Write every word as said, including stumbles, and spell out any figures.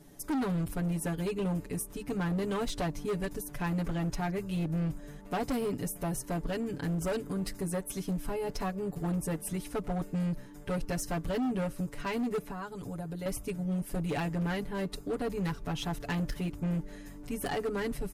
Ausgenommen von dieser Regelung ist die Gemeinde Neustadt. Hier wird es keine Brenntage geben. Weiterhin ist das Verbrennen an Sonn- und gesetzlichen Feiertagen grundsätzlich verboten. Durch das Verbrennen dürfen keine Gefahren oder Belästigungen für die Allgemeinheit oder die Nachbarschaft eintreten. Diese Allgemeinverfügung